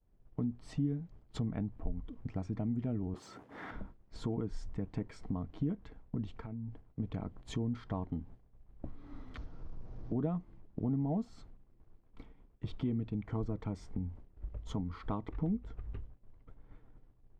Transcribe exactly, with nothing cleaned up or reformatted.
und ziehe zum Endpunkt und lasse dann wieder los. So ist der Text markiert und ich kann mit der Aktion starten. Oder ohne Maus. Ich gehe mit den Cursor-Tasten zum Startpunkt,